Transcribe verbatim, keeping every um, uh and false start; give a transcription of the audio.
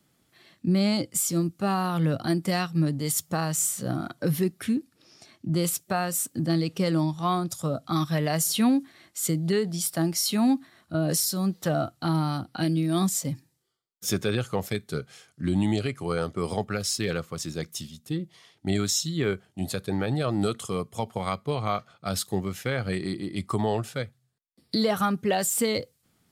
Mais si on parle en termes d'espace vécu, d'espace dans lesquels on rentre en relation, ces deux distinctions euh, sont à, à nuancer. C'est-à-dire qu'en fait, le numérique aurait un peu remplacé à la fois ces activités, mais aussi, euh, d'une certaine manière, notre propre rapport à, à ce qu'on veut faire et, et, et comment on le fait. Les remplacer,